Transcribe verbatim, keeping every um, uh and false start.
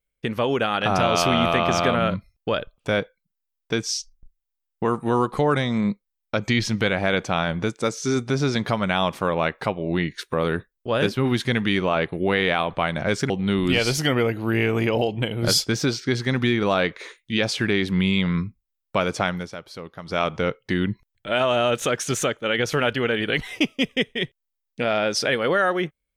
can vote on and tell um, us who you think is gonna what? That that's we're we're recording a decent bit ahead of time. This that's this isn't coming out for like a couple weeks, brother. What? This movie's gonna be like way out by now. It's gonna be old news. Yeah, this is gonna be like really old news. That's, this is this is gonna be like yesterday's meme by the time this episode comes out, dude. Well, uh, it sucks to suck that. I guess we're not doing anything. uh, so anyway, where are we?